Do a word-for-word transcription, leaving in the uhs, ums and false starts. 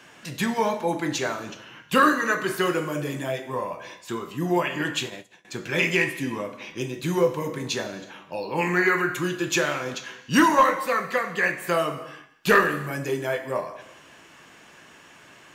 the Do-Wop Open Challenge during an episode of Monday Night Raw. So if you want your chance to play against Do-Wop in the Do-Wop Open Challenge, I'll only ever tweet the challenge, "You want some, come get some," during Monday Night Raw.